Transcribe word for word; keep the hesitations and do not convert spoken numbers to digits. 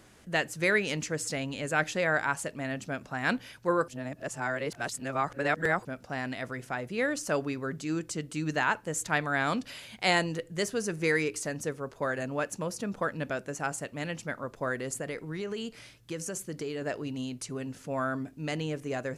that's very interesting is actually our asset management plan. We're working on a plan every five years, so we were due to do that this time around. And this was a very extensive report. And what's most important about this asset management report is that it really gives us the data that we need to inform many of the other